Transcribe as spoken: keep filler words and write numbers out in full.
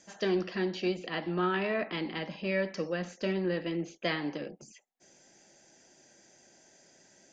Western countries admire and adhere to Western living standards.